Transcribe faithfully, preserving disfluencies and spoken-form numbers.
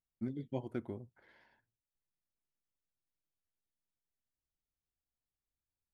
N'importe quoi.